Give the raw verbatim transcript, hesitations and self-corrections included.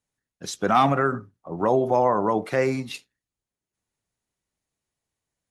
a speedometer, a roll bar, a roll cage.